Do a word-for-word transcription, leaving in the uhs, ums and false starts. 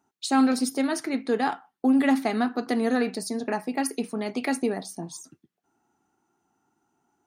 Segons el sistema d'escriptura, un grafema pot tenir realitzacions gràfiques i fonètiques diverses.